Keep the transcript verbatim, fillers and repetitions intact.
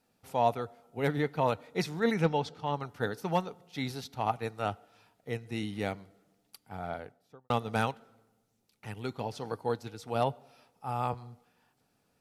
Father, whatever you call it. It's really the most common prayer. It's the one that Jesus taught in the in the um, uh, Sermon on the Mount, and Luke also records it as well. Um,